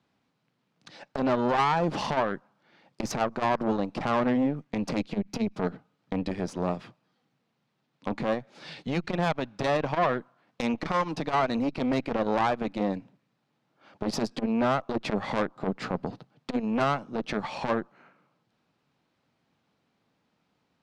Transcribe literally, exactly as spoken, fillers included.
An alive heart is how God will encounter you and take you deeper into his love. Okay? You can have a dead heart and come to God and he can make it alive again. But he says, do not let your heart grow troubled. Do not let your heart